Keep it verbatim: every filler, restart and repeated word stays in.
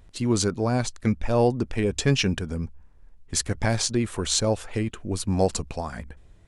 he was at last compelled to pay attention to them, his capacity for self-hate was multiplied.